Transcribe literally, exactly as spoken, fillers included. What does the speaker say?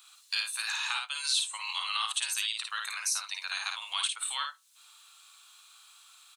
If it happens from on an off chance that YouTube recommends something that I haven't watched before,